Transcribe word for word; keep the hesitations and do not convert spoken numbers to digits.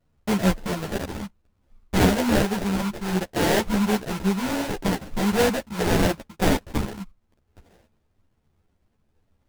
in Australia. One magazine turned all hundred interviews and hundred were like that.